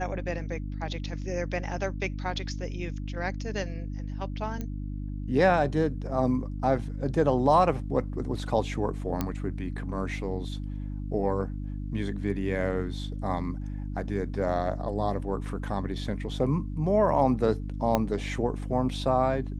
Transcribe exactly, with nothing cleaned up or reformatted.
that would have been a big project. Have there been other big projects that you've directed and, and helped on? Yeah, I did. Um, I've I did a lot of what what's called short form, which would be commercials or music videos. Um, I did uh, a lot of work for Comedy Central, so m- more on the on the short form side